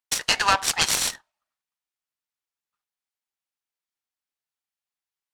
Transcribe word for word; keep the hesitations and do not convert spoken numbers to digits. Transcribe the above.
Edward Smith.